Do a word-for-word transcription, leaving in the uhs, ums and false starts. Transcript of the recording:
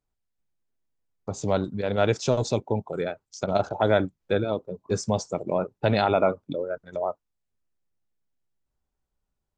بس ما يعني ما عرفتش اوصل كونكر يعني، بس انا اخر حاجه عملت لها كانت اس ماستر اللي هو تاني اعلى رانك، لو يعني لو عارف.